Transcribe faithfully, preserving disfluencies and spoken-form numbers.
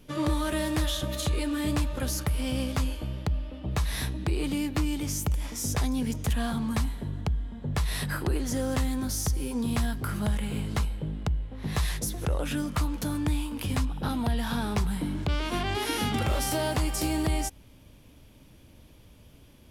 Море нашепчи мені про скелі, білі-білі стесані вітрами, хвиль зелено-сині акварелі, з прожилком тоненьким амальгами. Просади тіней